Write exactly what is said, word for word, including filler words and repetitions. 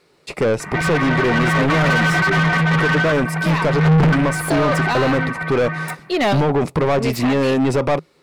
z poprzedniej gry, nie zmieniając, tylko dodając kilka rzeczy maskujących elementów, które mogą wprawić nie, nie za bardzo